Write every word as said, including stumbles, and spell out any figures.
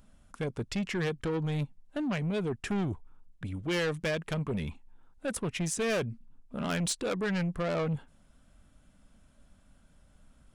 that the teacher had told me, and my mother too, beware of bad company. That's what she said, but I'm stubborn and proud.